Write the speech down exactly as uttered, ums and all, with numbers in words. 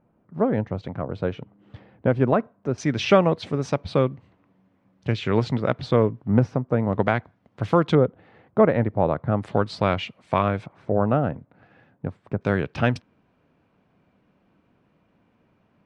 Really interesting conversation. Now, if you'd like to see the show notes for this episode, in case you're listening to the episode, missed something, want to go back, refer to it, go to andypaul.com forward slash 549. You'll get there, your time